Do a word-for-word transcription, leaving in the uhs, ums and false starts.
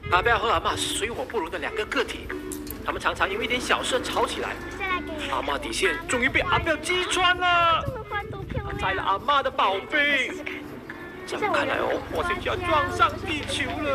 阿彪和阿嬷是水火不容的两个个体，他们常常因为一点小事吵起来。阿嬷底线终于被阿彪击穿了，他摘了阿嬷的宝贝。这样看来哦，我先就要撞上地球了。